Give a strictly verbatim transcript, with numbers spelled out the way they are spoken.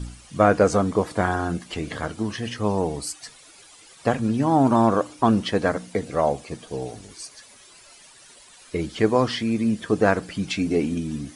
بعد از آن گفتند کای خرگوش چست، در میان آر آنچه در ادراک توست. ای که با شیری تو در پیچیده ای،